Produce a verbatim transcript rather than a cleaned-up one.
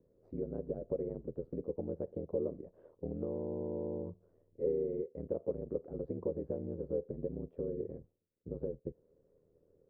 Si una llave, por ejemplo, te explico cómo es aquí en Colombia, uno eh, entra, por ejemplo, a los cinco o seis años, eso depende mucho de, no sé,